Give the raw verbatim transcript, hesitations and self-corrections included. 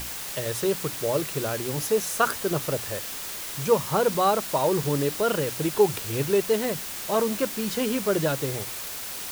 ऐसे फ़ुटबॉल खिलाड़ियों से सख्त नफ़रत है जो हर बार फ़ाउल होने पर रेफ़री को घेर लेते हैं और उनके पीछे ही पड़ जाते हैं।